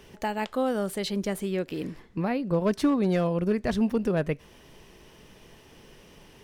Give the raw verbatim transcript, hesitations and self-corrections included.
Tadako edo ze sentsazioekin? Bai, gogotsu, bino urduritasun puntu batek.